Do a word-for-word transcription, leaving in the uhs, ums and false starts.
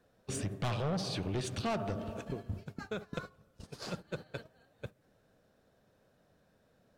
Ses parents sur l'estrade.